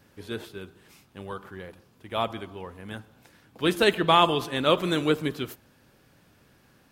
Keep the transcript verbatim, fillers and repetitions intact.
existed and were created. To God be the glory. Amen. Please take your Bibles and open them with me to